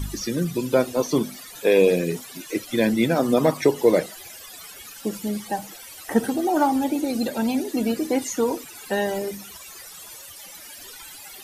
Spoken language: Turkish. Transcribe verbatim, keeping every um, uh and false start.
kitlesinin bundan nasıl e, etkilendiğini anlamak çok kolay. Kesinlikle. Katılım oranları ile ilgili önemli bir veri de şu, e,